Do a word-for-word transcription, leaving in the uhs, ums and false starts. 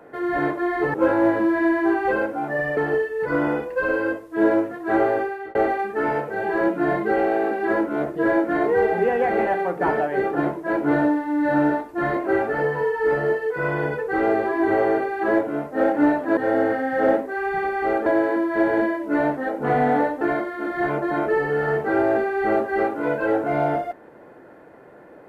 Io già che l'ho ascoltata, vedi?